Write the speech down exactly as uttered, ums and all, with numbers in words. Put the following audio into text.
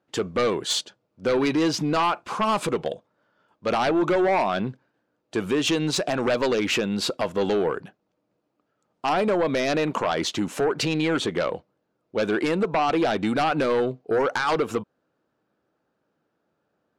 to boast, though it is not profitable, but I will go on to visions and revelations of the Lord. I know a man in Christ who fourteen years ago, whether in the body I do not know, or out of the